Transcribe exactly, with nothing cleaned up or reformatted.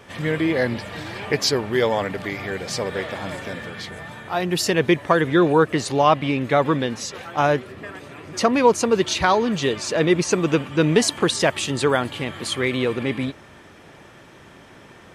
community, and it's a real honor to be here to celebrate the hundredth anniversary. I understand a big part of your work is lobbying governments. Uh, tell me about some of the challenges, and maybe some of the, the misperceptions around campus radio that maybe